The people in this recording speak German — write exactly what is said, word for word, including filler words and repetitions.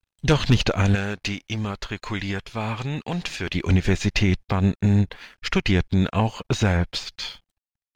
Doch nicht alle, die immatrikuliert waren und für die Universität banden, studierten auch selbst.